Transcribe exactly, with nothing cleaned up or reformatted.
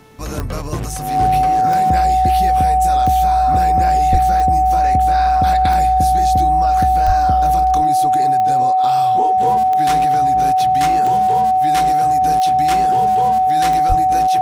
Een bubbel, dat is of iemand hier. Nee, nee, ik heb geen telefoon. Nee, nee, ik weet niet waar ik wou. Ei, ei, dus bitch, doe maar gewoon. En wat kom je zoeken in de dubbel? Oh, wie denk je wel niet dat je bier? Wie denk je wel niet dat je bier? Wie denk je wel niet dat je